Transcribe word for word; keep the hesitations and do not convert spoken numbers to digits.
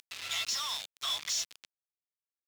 That's all, folks.